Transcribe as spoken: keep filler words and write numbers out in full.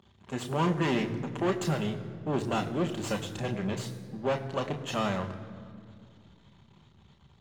This one greeting, the poor tunny, who was not used to such tenderness, wept like a child.